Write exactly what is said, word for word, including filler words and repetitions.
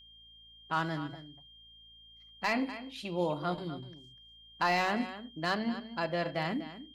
Ananda. And Shivoham. I am none other than